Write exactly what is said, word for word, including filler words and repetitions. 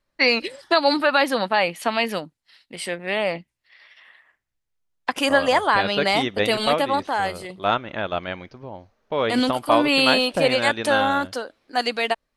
Sim. Não, vamos ver mais uma, vai. Só mais um. Deixa eu ver. Aquilo ali é Ó, lamen, pensa né? aqui, Eu bem de tenho muita paulista. vontade. Lamen, é, lamen é muito bom. Pô, Eu em nunca São Paulo, o que mais comi, tem, né? queria Ali na. tanto na Liberdade.